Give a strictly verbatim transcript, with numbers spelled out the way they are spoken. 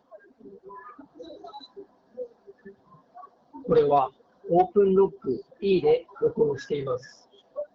これはオープンロック E で録音しています。